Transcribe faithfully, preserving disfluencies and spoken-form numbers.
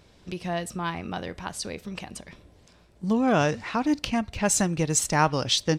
because my mother passed away from cancer. Laura, how did Camp Kesem get established? The